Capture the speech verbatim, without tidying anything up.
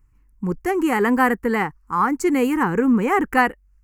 முத்தங்கி அலங்காரத்துல ஆஞ்சநேயர் அருமையா இருக்கார்.